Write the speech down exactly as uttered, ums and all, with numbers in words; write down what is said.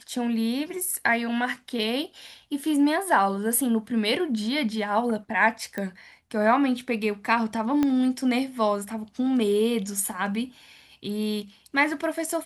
tinham livres, aí eu marquei e fiz minhas aulas. Assim, no primeiro dia de aula prática, que eu realmente peguei o carro, eu tava muito nervosa, tava com medo, sabe? E mas o professor